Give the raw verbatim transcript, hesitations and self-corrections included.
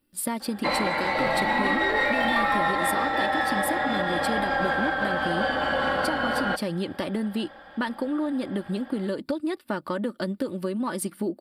ra trên thị trường cá cược trực tuyến. Điều này thể hiện rõ tại các chính sách mà người chơi đọc được lúc đăng ký. Trong quá trình trải nghiệm tại đơn vị, bạn cũng luôn nhận được những quyền lợi tốt nhất và có được ấn tượng với mọi dịch vụ